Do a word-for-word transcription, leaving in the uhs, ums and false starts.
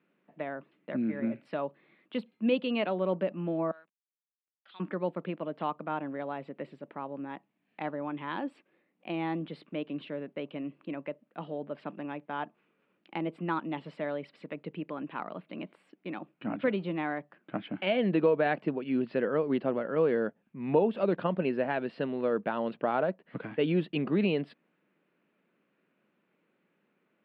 their their mm-hmm. period. So just making it a little bit more comfortable for people to talk about and realize that this is a problem that everyone has, and just making sure that they can, you know, get a hold of something like that. And it's not necessarily specific to people in powerlifting. It's, you know, gotcha. pretty generic. Gotcha. And to go back to what you said earlier, we talked about earlier, most other companies that have a similar balanced product, okay. they use ingredients